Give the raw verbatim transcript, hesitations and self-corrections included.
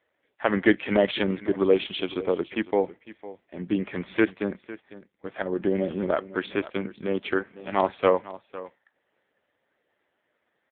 having good connections, good relationships with other people, and being consistent with how we're doing it, you know, that persistent nature, and also